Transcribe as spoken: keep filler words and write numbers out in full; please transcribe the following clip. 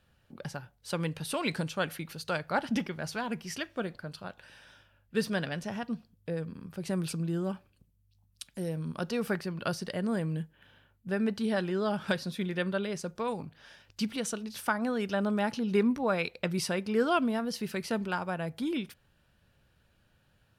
altså som en personlig kontrolfreak forstår jeg godt, at det kan være svært at give slip på den kontrol, hvis man er vant til at have den, øhm, for eksempel som leder. Øhm, og det er jo for eksempel også et andet emne. Hvad med de her ledere, højst sandsynligt dem, der læser bogen, de bliver så lidt fanget i et eller andet mærkeligt limbo af, at vi så ikke leder mere, hvis vi for eksempel arbejder agilt.